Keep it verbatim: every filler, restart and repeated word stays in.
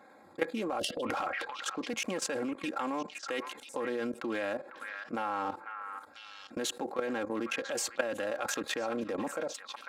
Jaký je váš odhad? Skutečně se hnutí ANO teď orientuje na nespokojené voliče S P D a sociální demokracie?